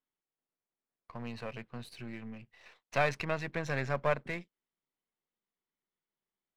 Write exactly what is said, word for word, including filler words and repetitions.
Comienzo a reconstruirme. ¿Sabes qué me hace pensar esa parte?